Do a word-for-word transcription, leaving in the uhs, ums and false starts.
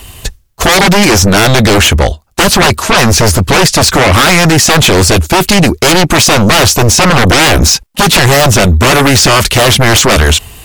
Quality is non-negotiable. That's why Quince is the place to score high-end essentials at fifty to eighty percent less than similar brands. Get your hands on buttery soft cashmere sweaters,